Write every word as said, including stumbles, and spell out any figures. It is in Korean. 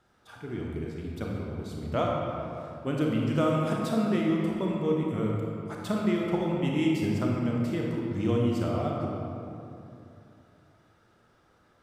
자료로 연결해서 입장 들어보겠습니다. 먼저 민주당 화천대유 토건비리, 어, 화천대유 토건비리 진상규명 티에프 위원이자